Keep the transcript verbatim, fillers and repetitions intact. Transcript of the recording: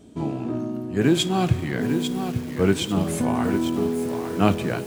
It is not here. It is not here. But it's not far. It's not far. Not yet.